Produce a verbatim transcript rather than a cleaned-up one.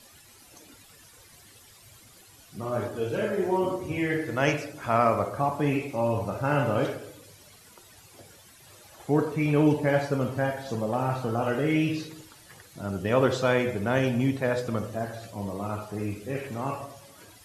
Now, does everyone here tonight have a copy of the handout? fourteen Old Testament texts on the last or latter days, and on the other side, the nine New Testament texts on the last days. If not,